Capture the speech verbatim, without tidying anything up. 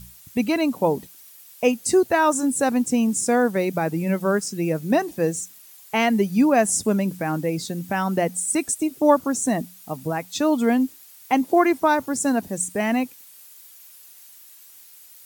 Beginning quote. A two thousand seventeen survey by the University of Memphis and the U S Swimming Foundation found that sixty-four percent of Black children and forty-five percent of Hispanic